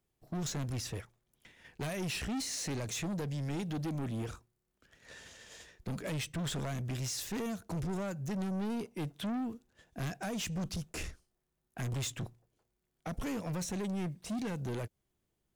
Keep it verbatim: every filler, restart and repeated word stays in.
Ou c'est un demi-sphère. La Eichris, c'est l'action d'abîmer, de démolir. Donc Eichtu sera un brisphère qu'on pourra dénommer et tout un Eichboutique, un bristou. Après, on va s'aligner petit là de la